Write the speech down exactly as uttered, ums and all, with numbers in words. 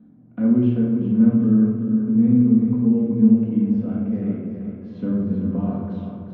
I wish I could remember the name of the cold milky sake served in a box.